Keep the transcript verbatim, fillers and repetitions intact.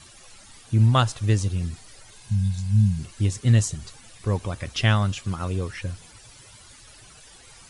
You must visit him. He is innocent, broke like a challenge from Alyosha.